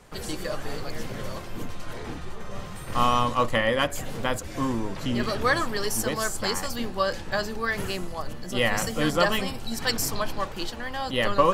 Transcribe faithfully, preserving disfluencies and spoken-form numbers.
Um, okay, that's, that's, ooh, he... Yeah, but we're in a really similar place as we, was, as we were in game one. It's like yeah, there's nothing... He's playing so much more patient right now. Yeah, both...